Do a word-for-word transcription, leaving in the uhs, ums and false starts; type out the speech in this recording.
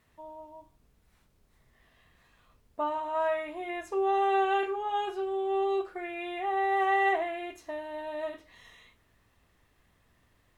By his word was all created.